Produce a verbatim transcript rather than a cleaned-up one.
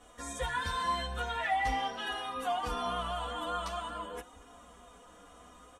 Shine forevermore.